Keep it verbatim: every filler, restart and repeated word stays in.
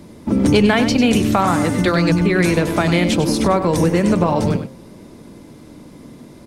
In nineteen eighty-five, during a period of financial struggle within the Baldwin